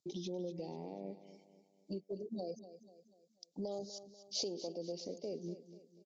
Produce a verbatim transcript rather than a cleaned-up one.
de um lugar e tudo mais. Nossa, sim, com toda certeza.